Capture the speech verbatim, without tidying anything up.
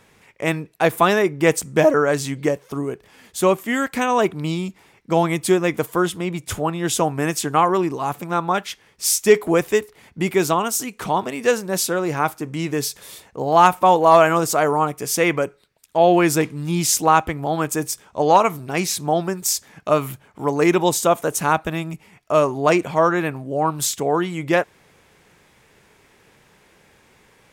And I find that it gets better as you get through it. So if you're kind of like me going into it, like the first maybe twenty or so minutes, you're not really laughing that much, stick with it. Because honestly, comedy doesn't necessarily have to be this laugh out loud. I know it's ironic to say, but always like knee slapping moments. It's a lot of nice moments of relatable stuff that's happening, a lighthearted and warm story. You get